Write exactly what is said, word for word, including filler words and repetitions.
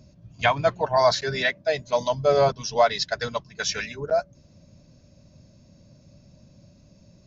Hi ha una correlació directa entre el nombre d'usuaris que té una aplicació lliure